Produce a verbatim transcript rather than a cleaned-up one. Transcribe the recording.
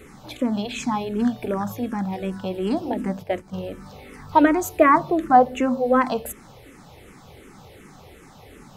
చూడండి షైनिंग ग्लॉसी बनाने के लिए मदद करती है। हमारे स्कैल्प पर जो हुआ